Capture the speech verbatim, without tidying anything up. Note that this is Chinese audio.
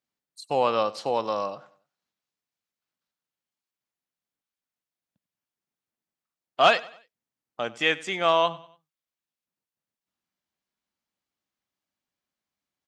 错了错了。哎，很接近哦。